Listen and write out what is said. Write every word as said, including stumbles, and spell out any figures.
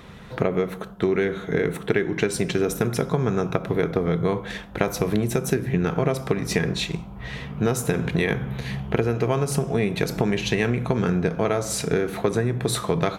sprawę, w, których, w której uczestniczy zastępca komendanta powiatowego, pracownica cywilna oraz policjanci. Następnie prezentowane są ujęcia z pomieszczeniami komendy oraz wchodzenie po schodach